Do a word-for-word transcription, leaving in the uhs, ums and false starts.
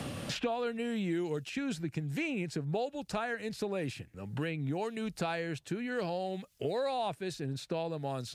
Installer near you, or choose the convenience of mobile tire installation. They'll bring your new tires to your home or office and install them on site.